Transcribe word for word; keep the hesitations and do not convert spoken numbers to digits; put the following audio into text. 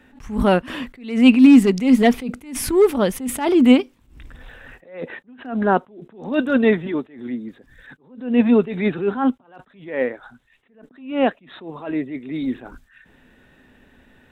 pour euh, que les églises désaffectées s'ouvrent. C'est ça l'idée ? Et nous sommes là pour, pour redonner vie aux églises. Redonner vie aux églises rurales par la prière. C'est la prière qui sauvera les églises.